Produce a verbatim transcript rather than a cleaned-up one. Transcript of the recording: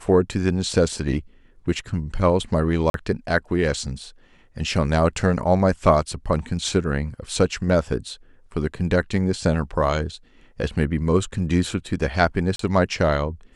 forward to the necessity which compels my reluctant acquiescence, and shall now turn all my thoughts upon considering of such methods for the conducting this enterprise as may be most conducive to the happiness of my child